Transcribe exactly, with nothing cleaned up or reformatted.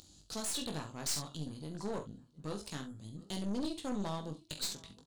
Clustered about, I saw Enid and Gordon, both cameramen, and a miniature mob of extra people.